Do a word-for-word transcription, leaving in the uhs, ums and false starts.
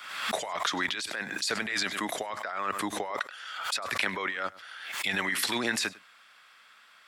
Quoc. So we just spent seven days in Phu Quoc, the island of Phu Quoc, south of Cambodia, and then we flew into